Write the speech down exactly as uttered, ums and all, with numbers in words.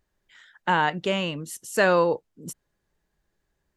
uh, games. So